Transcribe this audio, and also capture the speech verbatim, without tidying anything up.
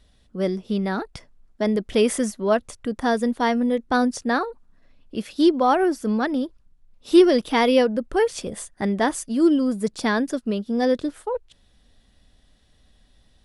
Will he not? When the place is worth two thousand five hundred pounds now? If he borrows the money, he will carry out the purchase, and thus you lose the chance of making a little fortune.